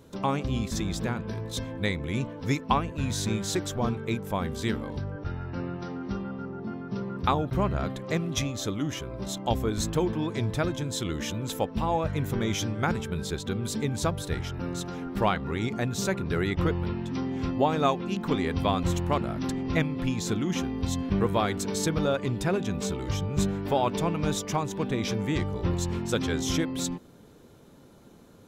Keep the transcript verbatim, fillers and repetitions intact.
I E C standards, namely the I E C six one eight five zero. Our product M G Solutions offers total intelligent solutions for power information management systems in substations, primary and secondary equipment, while our equally advanced product M P Solutions provides similar intelligent solutions for autonomous transportation vehicles such as ships,